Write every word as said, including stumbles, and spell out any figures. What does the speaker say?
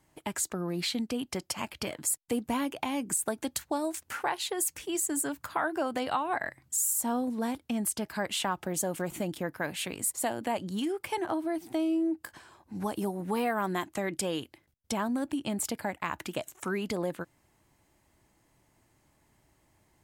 expiration date detectives. They bag eggs like the twelve precious pieces of cargo they are. So let Instacart shoppers overthink your groceries so that you can overthink what you'll wear on that third date. Download the Instacart app to get free delivery.